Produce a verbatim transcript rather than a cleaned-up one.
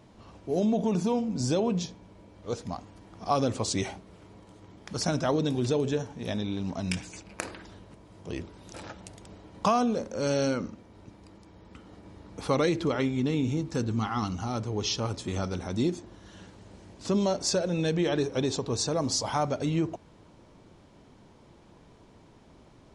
وأم كلثوم زوج عثمان، هذا الفصيح، بس احنا تعودنا نقول زوجة يعني للمؤنث. طيب قال آه فرأيت عينيه تدمعان، هذا هو الشاهد في هذا الحديث. ثم سأل النبي عليه الصلاة والسلام الصحابة أيكم